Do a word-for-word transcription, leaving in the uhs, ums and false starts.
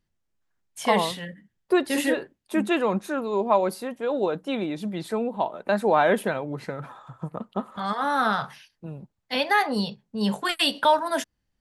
确哦，实对，其实就是嗯就这种制度的话，我其实觉得我地理是比生物好的，但是我还是选了物生。啊，嗯。哎，那你你会高中的时候